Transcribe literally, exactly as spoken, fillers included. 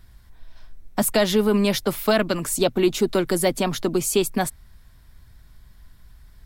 А скажи вы мне, что в Фэрбэнкс я полечу только за тем, чтобы сесть на...